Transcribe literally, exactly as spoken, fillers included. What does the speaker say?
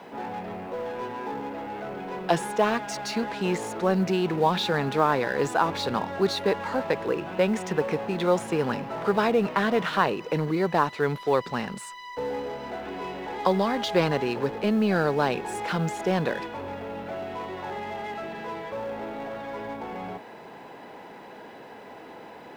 A stacked two-piece Splendide washer and dryer is optional, which fit perfectly thanks to the cathedral ceiling, providing added height in rear bathroom floor plans. A large vanity with in-mirror lights comes standard.